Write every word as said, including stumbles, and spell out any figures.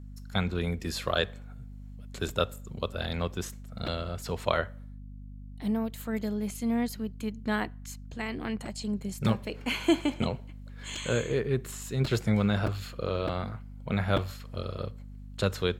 kind of doing this right. At least that's what I noticed uh, so far. A note for the listeners: we did not plan on touching this topic. No, no. Uh, it's interesting when I have uh, when I have uh, chats with